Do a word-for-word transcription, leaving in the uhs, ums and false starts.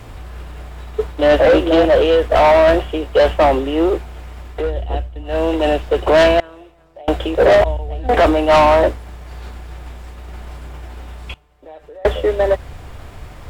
Miss Adriana is on. She's just on mute. Good afternoon, Minister Graham. Thank you for always coming on. God bless you, Minister.